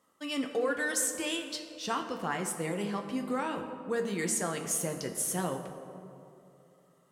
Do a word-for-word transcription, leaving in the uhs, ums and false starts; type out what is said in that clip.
Orders state, Shopify's there to help you grow. Whether you're selling scented soap